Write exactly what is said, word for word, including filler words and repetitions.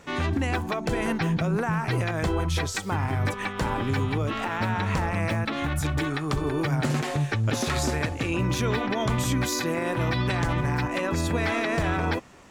Never been a liar, and when she smiled, I knew what I had to do. She said, Angel, won't you settle down now elsewhere?